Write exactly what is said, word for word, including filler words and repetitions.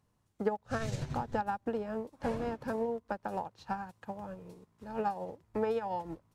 ยกให้ก็จะรับเลี้ยงทั้งแม่ทั้งลูกไปตลอดชาติเขาว่าอย่างนี้แล้วเราไม่ยอม